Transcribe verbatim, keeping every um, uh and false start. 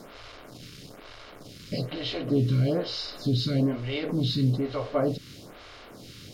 Etliche Details zu seinem Leben sind jedoch weiter